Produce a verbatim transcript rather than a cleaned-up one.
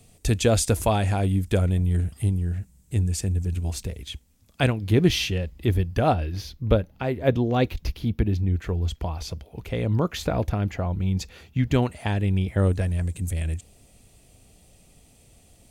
to justify how you've done in your in your in this individual stage. I don't give a shit if it does, but I, I'd like to keep it as neutral as possible. Okay, a Merc style time trial means you don't add any aerodynamic advantage.